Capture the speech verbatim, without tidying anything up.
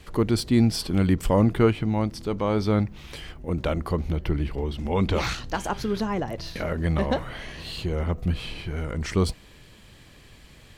Gottesdienst in der Liebfrauenkirche morgens dabei sein. Und dann kommt natürlich Rosenmontag. Ja, das absolute Highlight. Ja, genau. Ich äh, habe mich äh, entschlossen,